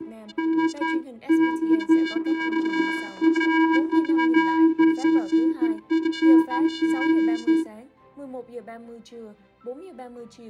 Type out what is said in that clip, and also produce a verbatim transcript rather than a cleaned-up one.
Việt Nam, đài truyền hình ét bê tê en sẽ có các thông tin như sau. bốn mươi năm nhìn lại, phát vào thứ hai. Giờ phát sáu giờ ba mươi sáng, mười một giờ ba mươi trưa, bốn giờ ba mươi chiều.